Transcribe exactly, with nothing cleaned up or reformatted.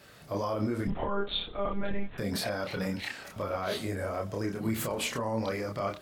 A lot of moving parts, uh, many things happening, but I, you know, I believe that we felt strongly about